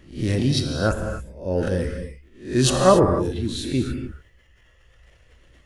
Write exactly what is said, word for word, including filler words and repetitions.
He had eaten enough all day. It is probable that he was feeling